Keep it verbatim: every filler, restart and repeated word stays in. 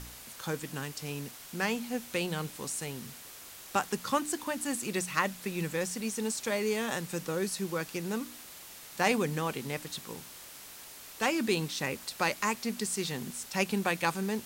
of COVID nineteen may have been unforeseen, but the consequences it has had for universities in Australia and for those who work in them, they were not inevitable. They are being shaped by active decisions taken by government